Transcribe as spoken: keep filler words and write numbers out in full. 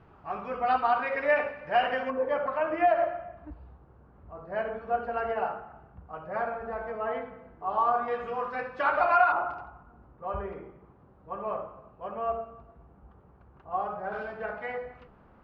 अंकुर पड़ा मारने के लिए धैर्य के गुंडे के पकड़ लिए और धैर्य भी उधर चला गया और धैर्य ने जाके भाई और ये जोर से चाटा मारा trolley one more one more और धैर्य ने जाके